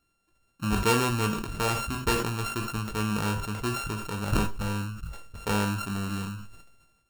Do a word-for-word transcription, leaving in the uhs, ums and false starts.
Modelle mit Force-Feedback-Unterstützung können auch den Schussschuss erweitern und simulieren.